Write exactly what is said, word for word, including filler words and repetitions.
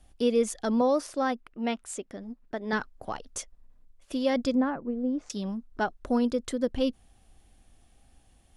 It is almost like Mexican, but not quite. Thea did not release him, but pointed to the paper.